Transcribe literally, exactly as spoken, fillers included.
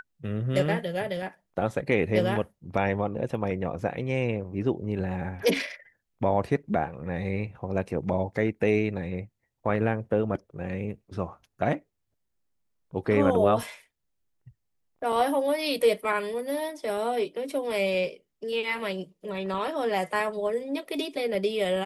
Ừ Được hứ. á, được á, được á, Tao sẽ kể được thêm á. một vài món nữa cho mày nhỏ dãi nhé. Ví dụ như là bò thiết bảng này, hoặc là kiểu bò cay tê này, khoai lang tơ mật này. Rồi, đấy, ok mà đúng Ồ, không? trời ơi, không có gì tuyệt vời luôn á. Trời ơi, nói chung là nghe mày mày nói thôi là tao muốn nhấc cái đít lên là đi rồi